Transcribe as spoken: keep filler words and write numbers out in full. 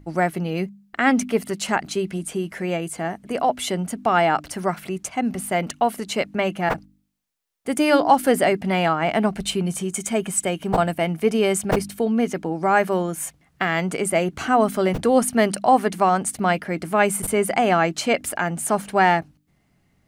revenue and give the ChatGPT creator the option to buy up to roughly ten percent of the chip maker. The deal offers OpenAI an opportunity to take a stake in one of NVIDIA's most formidable rivals, and is a powerful endorsement of Advanced Micro Devices' A I chips and software.